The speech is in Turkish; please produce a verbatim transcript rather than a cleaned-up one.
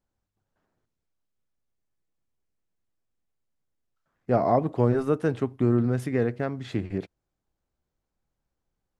Ya abi Konya zaten çok görülmesi gereken bir şehir.